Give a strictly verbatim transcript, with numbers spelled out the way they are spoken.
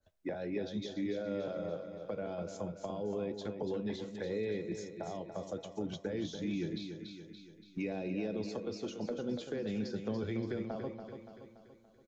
E aí a gente ia para São Paulo e tinha colônias de férias e tal, passar tipo uns dez dias. E aí eram só pessoas completamente diferentes, então eu reinventava